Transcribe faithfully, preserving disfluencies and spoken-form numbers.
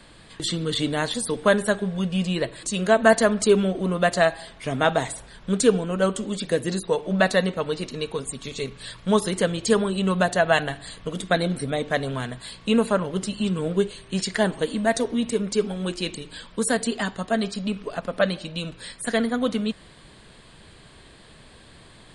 Zvimwe zvinhu hazvizokwanisa kubudirira. Tingabata mutemo unobata zvamabasa. Mutemo unoda kuti uchigadziriswa ubatane pamwe chete neconstitution. Mozoita mitemo inobata vana nokuti pane mudzimai pane mwana. Inofanirwa kuti inhongwe ichikandwa ibata uite mutemo mumwe chete. Usati apa pane chidimbu apa pane chidimbu. Saka ndingangoti